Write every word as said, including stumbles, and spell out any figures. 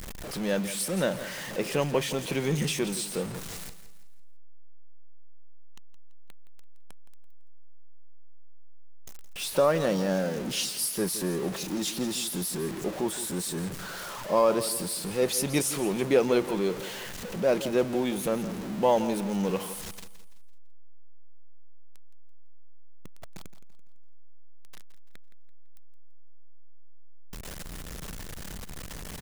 Yani düşünsene. Ekran başına tribün yaşıyoruz işte. İşte aynen ya. İş stresi, ilişki stresi, okul stresi, aile stresi. Hepsi bir sıfır olunca bir anda yok oluyor. Belki de bu yüzden bağımlıyız bunlara.